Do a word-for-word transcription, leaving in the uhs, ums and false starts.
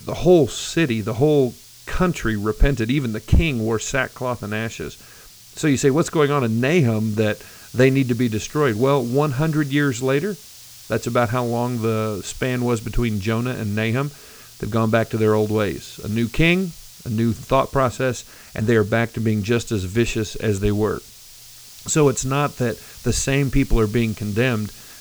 the whole city, the whole country repented. Even the king wore sackcloth and ashes. So you say, what's going on in Nahum that they need to be destroyed? Well, one hundred years later, that's about how long the span was between Jonah and Nahum. They've gone back to their old ways. A new king, a new thought process, and they are back to being just as vicious as they were. So it's not that the same people are being condemned.